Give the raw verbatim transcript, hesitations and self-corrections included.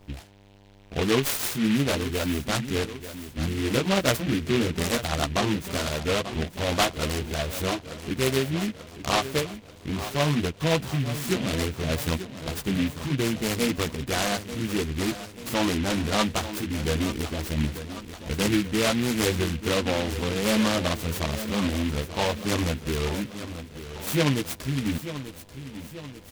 我都suis dans les derniers temps que l'augmentation des taux d'intérêt par la Banque du Canada pour combattre l'inflation était devenue, en fait, une forme de contribution à l'inflation, parce que les coûts d'intérêt hypothécaires plus élevés sont maintenant une grande partie des données inflationnistes. Et bien, les derniers résultats vont vraiment dans ce sens-là, mais ils confirment notre théorie. Si on exclut les...